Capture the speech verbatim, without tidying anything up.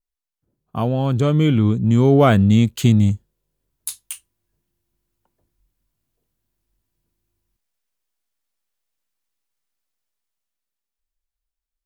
Àwọn ọjọ́ mélòó ni ó wà ní kíni?